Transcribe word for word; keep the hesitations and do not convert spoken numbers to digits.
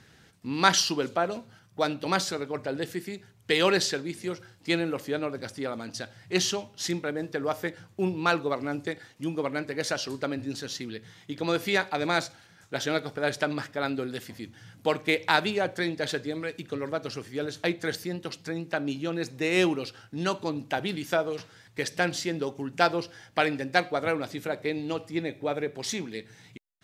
más sube el paro, cuanto más se recorta el déficit, peores servicios tienen los ciudadanos de Castilla-La Mancha. Eso simplemente lo hace un mal gobernante y un gobernante que es absolutamente insensible. Y como decía, además, la señora Cospedal está enmascarando el déficit, porque a día treinta de septiembre, y con los datos oficiales, hay trescientos treinta millones de euros no contabilizados que están siendo ocultados para intentar cuadrar una cifra que no tiene cuadre posible.